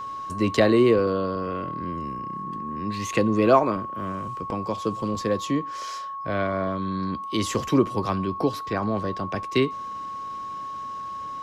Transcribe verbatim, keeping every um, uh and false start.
décaler euh, jusqu'à nouvel ordre. Euh, on ne peut pas encore se prononcer là-dessus. Euh, et surtout, le programme de course, clairement, va être impacté.